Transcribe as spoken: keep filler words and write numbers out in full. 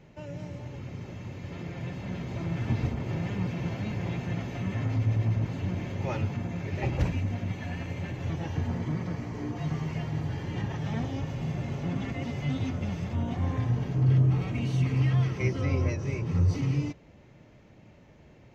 ¿Cuál? ¿Qué tengo?